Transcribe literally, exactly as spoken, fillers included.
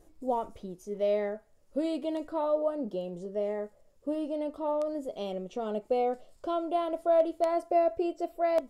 Want pizza there? Who you gonna call when games are there? Who you gonna call when there's an animatronic bear? Come down to Freddy Fazbear Pizza Fred.